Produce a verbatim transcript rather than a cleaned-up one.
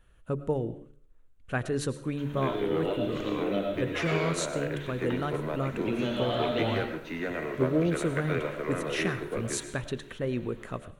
Her bowl, platters of green bark wicker, a jar stained by the lifeblood of the god of wine. The walls around with chaff and spattered clay were covered.